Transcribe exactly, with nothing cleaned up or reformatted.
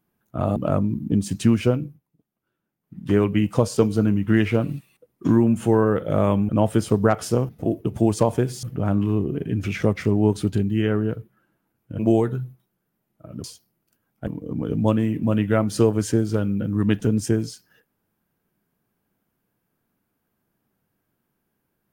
um, um, institution. There will be customs and immigration, room for um, an office for BRAXA, po- the post office, to handle infrastructural works within the area, and board, uh, money, MoneyGram services and, and remittances.